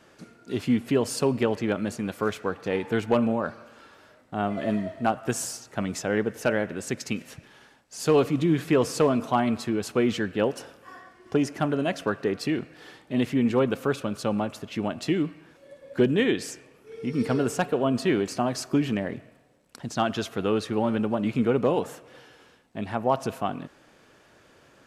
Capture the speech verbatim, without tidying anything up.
If you feel so guilty about missing the first workday, there's one more. Um, and not this coming Saturday, but the Saturday after the sixteenth. So if you do feel so inclined to assuage your guilt, please come to the next workday too. And if you enjoyed the first one so much that you want two, good news. You can come to the second one too. It's not exclusionary. It's not just for those who've only been to one. You can go to both and have lots of fun.